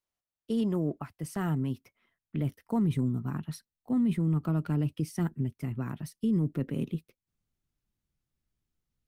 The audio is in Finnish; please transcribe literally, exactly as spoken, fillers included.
I nu att det saamit let komissiona vääräs. Komissiona kalkaa lehki saamet sai vääräs. I nu pepelit.